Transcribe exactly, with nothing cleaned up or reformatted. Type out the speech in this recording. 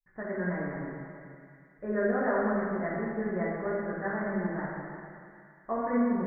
hasta que no la hallaron. El olor a humos de cigarrillos y alcohol flotaba en el lugar. Hombres y